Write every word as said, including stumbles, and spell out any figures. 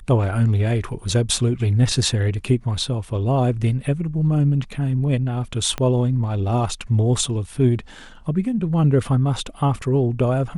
Though I only ate what was absolutely necessary to keep myself alive, the inevitable moment came when, after swallowing my last morsel of food, I began to wonder if I must, after all, die of